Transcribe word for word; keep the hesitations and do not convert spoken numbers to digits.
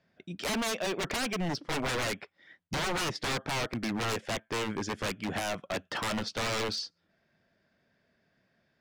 I mean, we're kind of getting to this point where, like, the only way star power can be really effective is if, like, you have a ton of stars.